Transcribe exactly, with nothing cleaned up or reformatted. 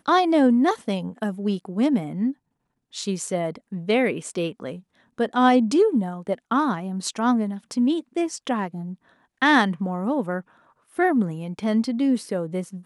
"I know nothing of weak women," she said very stately, "but I do know that I am strong enough to meet this dragon, and, moreover, firmly intend to do so this